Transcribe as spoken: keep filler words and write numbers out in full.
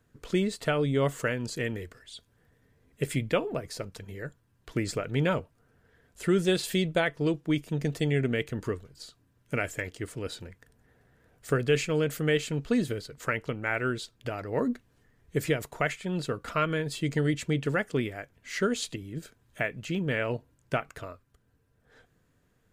please tell your friends and neighbors. If you don't like something here, please let me know. Through this feedback loop, we can continue to make improvements, and I thank you for listening. For additional information, please visit franklin matters dot org. If you have questions or comments, you can reach me directly at suresteve at gmail dot com.